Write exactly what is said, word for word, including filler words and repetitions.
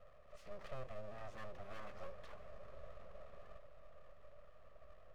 Computing is undevelopment.